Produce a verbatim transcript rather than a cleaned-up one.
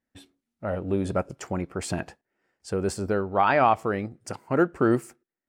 or lose about the twenty percent. So this is their rye offering. It's one hundred proof.